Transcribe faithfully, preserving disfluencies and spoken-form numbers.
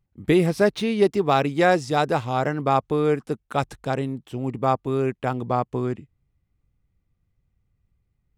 بیٚیہِ ہسا چھِ ییٚتہِ واریاہ زیادٕ ہارن باپٲرۍ تہٕ کتھ کرٕنۍ ژوٗنٛٹھۍ باپٲرۍ ٹنٛگ باپٲرۍ